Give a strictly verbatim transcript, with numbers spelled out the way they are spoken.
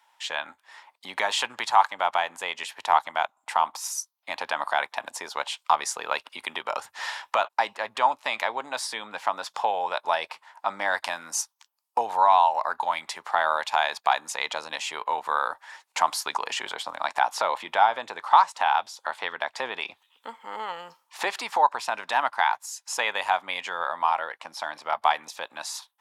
you guys shouldn't be talking about Biden's age. You should be talking about Trump's anti-democratic tendencies, which obviously, like, you can do both. But I, I don't think, I wouldn't assume that from this poll that, like, Americans overall are going to prioritize Biden's age as an issue over Trump's legal issues or something like that. So if you dive into the crosstabs, our favorite activity, mm-hmm. fifty-four percent of Democrats say they have major or moderate concerns about Biden's fitness